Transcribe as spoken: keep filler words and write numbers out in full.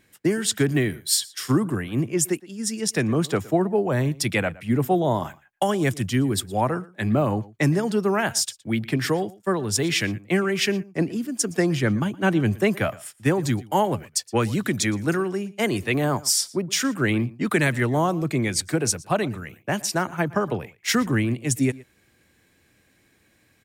There's good news. TruGreen is the easiest and most affordable way to get a beautiful lawn. All you have to do is water and mow, and they'll do the rest. Weed control, fertilization, aeration, and even some things you might not even think of. They'll do all of it, while you can do literally anything else. With TruGreen, you can have your lawn looking as good as a putting green. That's not hyperbole. TruGreen is the